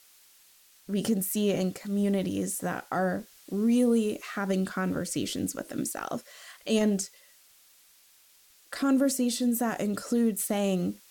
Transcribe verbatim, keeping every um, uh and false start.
We can see it in communities that are really having conversations with themselves, and conversations that include saying,